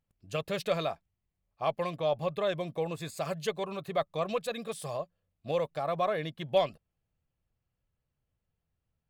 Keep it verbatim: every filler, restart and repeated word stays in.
ଯଥେଷ୍ଟ ହେଲା! ଆପଣଙ୍କ ଅଭଦ୍ର ଏବଂ କୌଣସି ସାହାଯ୍ୟ କରୁନଥିବା କର୍ମଚାରୀଙ୍କ ସହ ମୋର କାରବାର ଏଣିକି ବନ୍ଦ।